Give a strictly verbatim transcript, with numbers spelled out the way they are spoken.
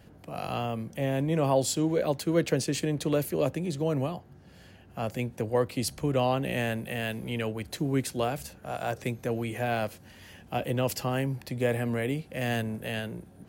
Um, and, you know, Altuve, Altuve transitioning to left field, I think he's going well. I think the work he's put on and, and you know, with two weeks left, uh, I think that we have uh, enough time to get him ready. And, and